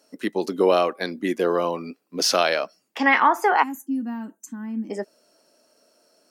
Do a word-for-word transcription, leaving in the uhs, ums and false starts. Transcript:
people to go out and be their own messiah. Can I also ask you about time? Is a